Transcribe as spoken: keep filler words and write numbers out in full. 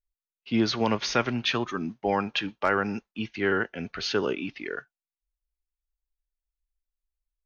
He is one of seven children born to Byron Ethier and Priscilla Ethier.